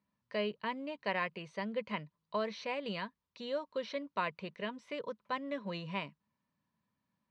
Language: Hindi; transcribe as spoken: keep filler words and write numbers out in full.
कई अन्य कराटे संगठन और शैलियाँ कीयोकुशिन पाठ्यक्रम से उत्पन्न हुई हैं।